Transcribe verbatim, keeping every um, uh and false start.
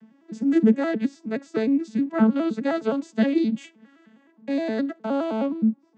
And then the guy just next thing, see Brown knows the guy's on stage. And, um...